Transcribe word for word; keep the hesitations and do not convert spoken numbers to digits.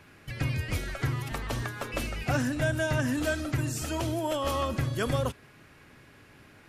أهلا أهلا بالزوار يا مرحبا.